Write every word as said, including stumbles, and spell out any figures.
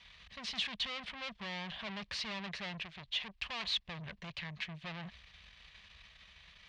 Since his return from abroad, Alexei Alexandrovich had twice been at their country villa.